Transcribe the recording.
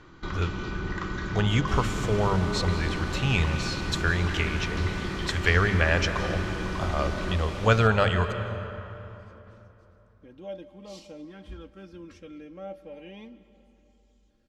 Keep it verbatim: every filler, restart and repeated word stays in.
the, when you perform some of these routines, it's very engaging, it's very magical, uh, you know, whether or not you're... ידוע לכולם שהעניין של הפה זה הוא לשלמה פרים